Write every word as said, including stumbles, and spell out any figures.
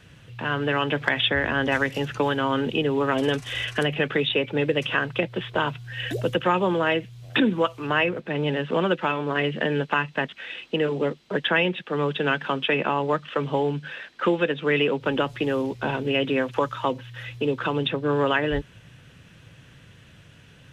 Um, they're under pressure and everything's going on, you know, around them. And I can appreciate maybe they can't get the staff. But the problem lies, what my opinion is, one of the problem lies in the fact that, you know, we're, we're trying to promote in our country uh, work from home. COVID has really opened up, you know, um, the idea of work hubs, you know, coming to rural Ireland.